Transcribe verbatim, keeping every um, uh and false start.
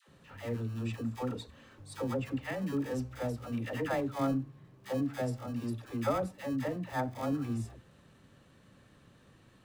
high resolution photos. So what you can do is press on the edit icon, then press on these three dots and then tap on reset.